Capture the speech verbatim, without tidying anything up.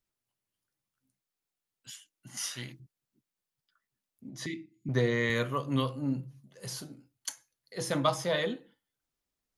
Sí, sí, de Ro- no, mm, es, es en base a él,